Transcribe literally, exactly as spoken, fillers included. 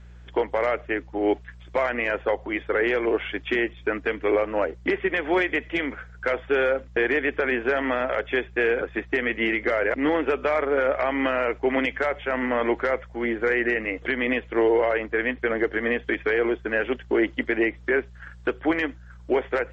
comparație cu Spania sau cu Israelul și ceea ce se întâmplă la noi. Este nevoie de timp ca să revitalizăm aceste sisteme de irigare. Nu în zadar am comunicat și am lucrat cu israelienii. Prim-ministru a intervenit pe lângă prim-ministrul Israelului să ne ajute cu o echipă de experți să punem o strategie